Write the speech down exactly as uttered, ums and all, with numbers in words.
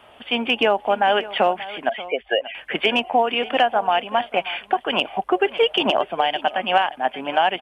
診事業を行う調布市の施設、富士見交流プラザもありまして、特に北部地域にお住まいの方には馴染みのある